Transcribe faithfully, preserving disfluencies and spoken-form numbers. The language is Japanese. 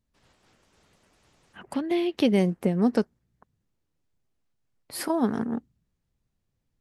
箱根駅伝ってもっと、そうなの？